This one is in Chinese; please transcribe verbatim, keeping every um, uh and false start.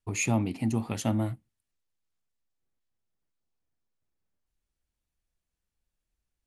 我需要每天做核酸吗？